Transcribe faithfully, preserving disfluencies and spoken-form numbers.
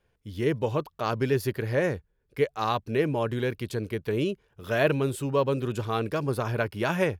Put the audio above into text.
یہ بہت قابل ذکر ہے کہ آپ نے ماڈیولر کچن کے تئیں غیر منصوبہ بند رجحان کا مظاہرہ کیا ہے۔